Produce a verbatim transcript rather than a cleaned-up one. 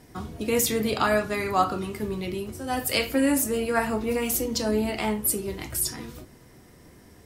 You guys really are a very welcoming community. So that's it for this video. I hope you guys enjoy it and see you next time.